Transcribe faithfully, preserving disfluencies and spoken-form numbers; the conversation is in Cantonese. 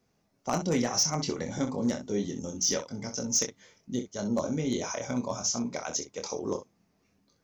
反對廿三條令香港人對言論自由更加珍惜，亦引來咩嘢係香港核心價值嘅討論。